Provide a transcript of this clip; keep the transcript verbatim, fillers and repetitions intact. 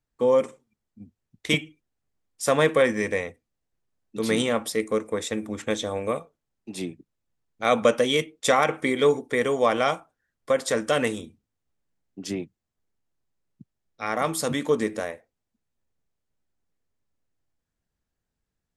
और ठीक समय पर दे रहे हैं, तो मैं ही जी। आपसे एक और क्वेश्चन पूछना चाहूंगा। जी। आप बताइए, चार पेलों पैरों वाला पर चलता नहीं, जी। आराम सभी को देता है।